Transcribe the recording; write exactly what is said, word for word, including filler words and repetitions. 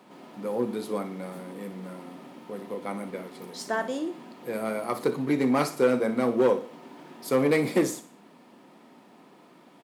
the oldest one uh, in uh, what you call Canada actually. Study? Uh, after completing master, then now work. So meaning is